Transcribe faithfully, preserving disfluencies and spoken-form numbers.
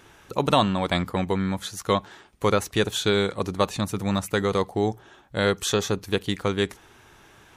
obronną ręką, bo mimo wszystko po raz pierwszy od dwa tysiące dwunastego roku przeszedł w jakiejkolwiek